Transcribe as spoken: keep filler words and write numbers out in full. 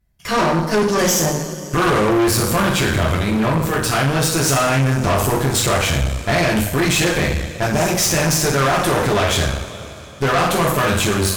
Come and listen. Burrow is a furniture company known for timeless design and thoughtful construction, and free shipping, and that extends to their outdoor collection. Their outdoor furniture is